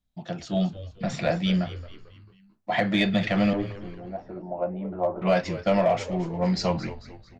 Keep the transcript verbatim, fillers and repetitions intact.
ام كلثوم، الناس القديمه. بحب جدا كمان الناس المغنيين بتوع دلوقتي، وتامر عاشور ورامي صبري.